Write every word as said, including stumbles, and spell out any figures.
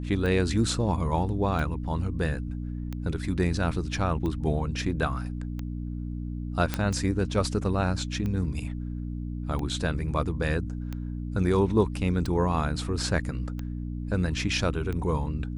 She lay as you saw her all the while upon her bed, and a few days after the child was born she died. I fancy that just at the last she knew me. I was standing by the bed, and the old look came into her eyes for a second, and then she shuddered and groaned,